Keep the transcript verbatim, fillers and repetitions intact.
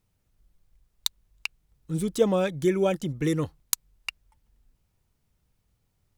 Nzuti ama gelu wanti bleno.